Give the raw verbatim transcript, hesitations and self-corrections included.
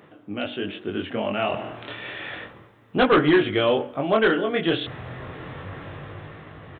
message that has gone out. A number of years ago, I'm wondering, let me just